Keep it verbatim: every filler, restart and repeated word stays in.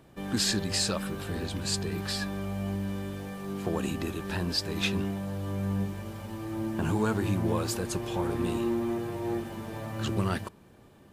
The city suffered for his mistakes, for what he did at Penn Station. And whoever he was, that's a part of me. Because when I